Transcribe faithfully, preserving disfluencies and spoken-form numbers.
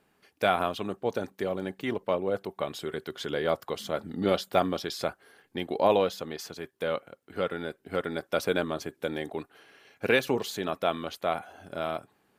Tämähän on semmoinen potentiaalinen kilpailuetu kanssa yrityksille jatkossa, että myös tämmöisissä niin kuin aloissa, missä sitten hyödynnet, hyödynnettäisiin enemmän sitten niin kuin resurssina tämmöistä ää,